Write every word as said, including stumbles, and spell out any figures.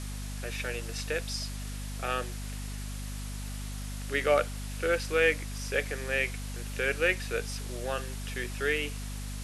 as shown in the steps. Um, we got first leg, second leg, and third leg, so that's one, two, three,